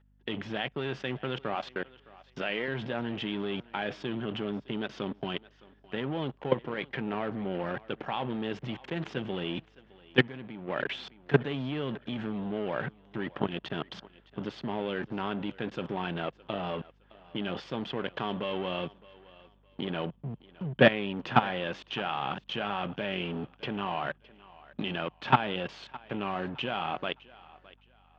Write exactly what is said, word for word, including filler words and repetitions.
exactly the same for this roster. Zaires down in G League. I assume he'll join the team at some point. They will incorporate Kennard more. The problem is defensively, they're going to be worse. Could they yield even more three-point attempts with a smaller non-defensive lineup of, you know, some sort of combo of, you know, Bane, Tyus, Ja, Ja, Bane, Kennard, you know, Tyus, Kennard, Ja. Like,